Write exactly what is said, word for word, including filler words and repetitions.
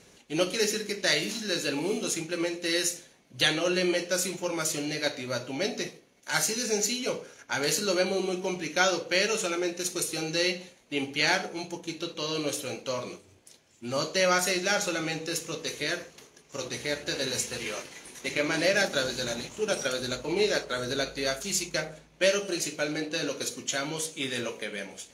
Y no quiere decir que te aísles del mundo, simplemente es, ya no le metas información negativa a tu mente. Así de sencillo. A veces lo vemos muy complicado, pero solamente es cuestión de limpiar un poquito todo nuestro entorno. No te vas a aislar, solamente es proteger, protegerte del exterior. ¿De qué manera? A través de la lectura, a través de la comida, a través de la actividad física, pero principalmente de lo que escuchamos y de lo que vemos.